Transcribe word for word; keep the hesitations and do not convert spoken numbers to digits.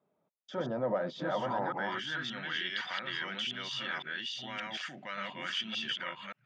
这年的晚霞为什么被任命为团和军械的关副官和军械官？